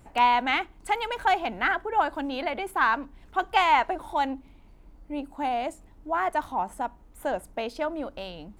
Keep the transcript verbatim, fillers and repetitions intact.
แกไหมฉันยังไม่เคยเห็นหน้าผู้โดยคนนี้เลยด้วยซ้ำเพราะแกเป็นคน request ว่าจะขอ serve special meal เอง